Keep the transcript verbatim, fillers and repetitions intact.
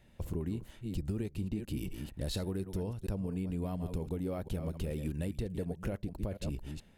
bũrũri Kithure Kindiki nĩ acagũrĩtwo ta mũnini wa mũtongoria wa kĩama kĩa United Democratic Party